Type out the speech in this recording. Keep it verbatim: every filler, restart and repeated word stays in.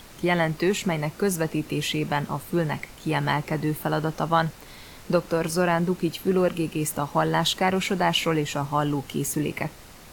jelentős, melynek közvetítésében a fülnek kiemelkedő feladata van. doktor Zorán Dukics fülorgégészt a halláskárosodásról és a hallókészülékek